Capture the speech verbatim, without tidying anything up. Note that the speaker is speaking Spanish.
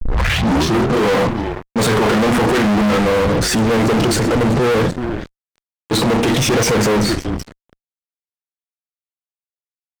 Sí, pero no sé, como que no enfoco en ninguna, no, si no encuentro exactamente, pues como que quisiera hacer, ¿sabes?